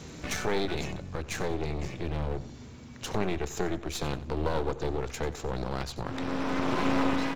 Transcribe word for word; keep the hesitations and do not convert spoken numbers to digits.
trading are trading, you know, twenty to thirty percent below what they would have traded for in the last market.